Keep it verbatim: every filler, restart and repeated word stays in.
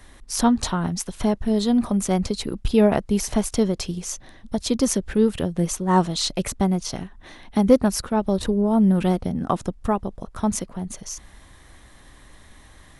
Sometimes the fair Persian consented to appear at these festivities, but she disapproved of this lavish expenditure, and did not scruple to warn Noureddin of the probable consequences.